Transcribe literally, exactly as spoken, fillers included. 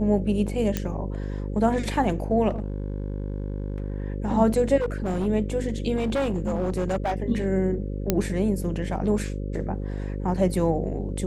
mobility 的时候，我当时差点哭了。然后就这个可能因为就是因为这个，我觉得百分之五十的因素至少六十吧，然后他就就